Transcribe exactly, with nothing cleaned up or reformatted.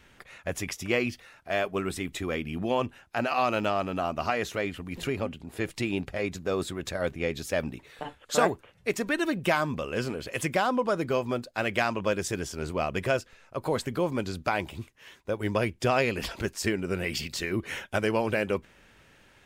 at sixty-eight uh, will receive two hundred eighty-one, and on and on and on. The highest rate will be three hundred fifteen paid to those who retire at the age of seventy. That's so it's a bit of a gamble, isn't it? It's a gamble by the government and a gamble by the citizen as well, because of course the government is banking that we might die a little bit sooner than eighty-two and they won't end up